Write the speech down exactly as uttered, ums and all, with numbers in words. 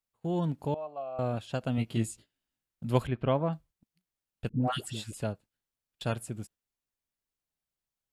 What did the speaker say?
Хун, кола, ще там якісь двохлітрова, п'ятнадцять шістдесят в чарці.